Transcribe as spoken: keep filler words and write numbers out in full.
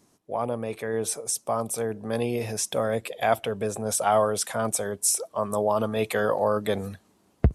Wanamaker's sponsored many historic after-business hours concerts on the Wanamaker organ.